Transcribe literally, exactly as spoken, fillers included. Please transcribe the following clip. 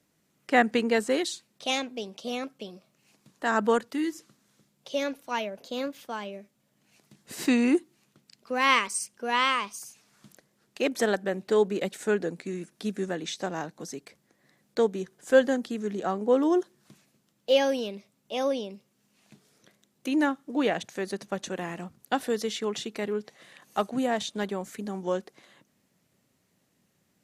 Kempingezés. Camping, camping. Tábortűz. Campfire, campfire. Fű. Grass, grass. Képzeletben Toby egy földön kívülvel is találkozik. Toby, földön kívüli angolul? Alien, alien. Tina gulyást főzött vacsorára. A főzés jól sikerült. A gulyás nagyon finom volt,